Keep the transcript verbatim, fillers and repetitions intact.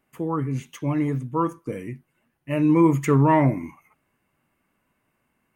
before his twentieth birthday and moved to Rome.